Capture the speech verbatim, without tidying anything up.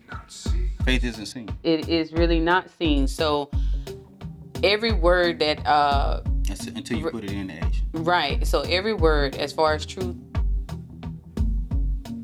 Faith isn't seen. It is really not seen. So every word that uh, That's until you put it into action. Right. So every word, as far as truth,